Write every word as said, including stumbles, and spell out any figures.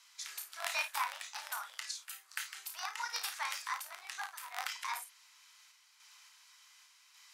through their talent and knowledge. P M Modi defined Atmanirbhar Bharat as